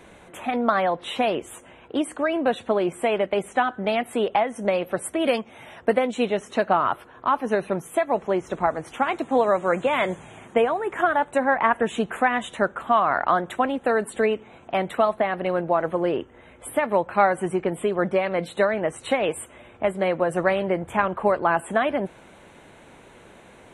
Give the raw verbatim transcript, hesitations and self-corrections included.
ten mile chase. East Greenbush police say that they stopped Nancy Esme for speeding, but then she just took off. Officers from several police departments tried to pull her over again. They only caught up to her after she crashed her car on twenty-third street and twelfth avenue in Waterville. Several cars, as you can see, were damaged during this chase. Esme was arraigned in town court last night and